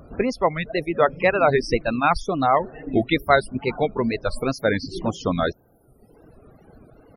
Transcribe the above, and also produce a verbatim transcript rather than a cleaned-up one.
principalmente devido à queda da receita nacional, o que faz com que comprometa as transferências constitucionais.